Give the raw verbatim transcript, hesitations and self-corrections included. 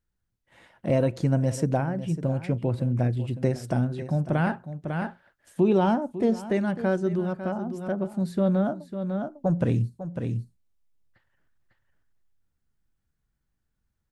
Era aqui na minha cidade, então eu tinha oportunidade de testar antes de comprar. Fui lá, testei na casa do rapaz, estava funcionando, comprei, comprei.